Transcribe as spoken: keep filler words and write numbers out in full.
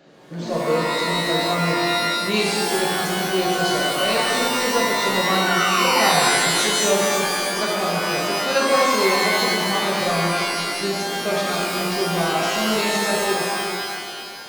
Przymusowy, czyli tak zwany miejscu, w którym następuje przesiadka, jak również zapotrzebowanie lokalne, przedsiębiorców, zakładów pracy, które pracują, bo przecież mamy plan, więc ktoś nas nie czuwa, są niestety